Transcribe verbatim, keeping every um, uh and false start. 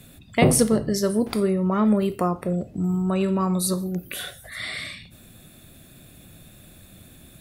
Как зовут твою маму и папу? Мою маму зовут